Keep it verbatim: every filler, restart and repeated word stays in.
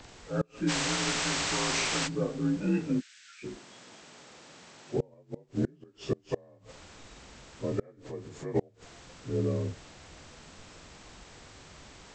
Well, I love music since uh, my dad played the fiddle, you know.